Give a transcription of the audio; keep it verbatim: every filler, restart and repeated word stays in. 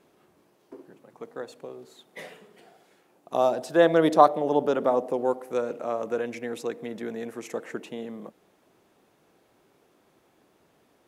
Here's my clicker, I suppose. Uh, today I'm going to be talking a little bit about the work that, uh, that engineers like me do in the infrastructure team.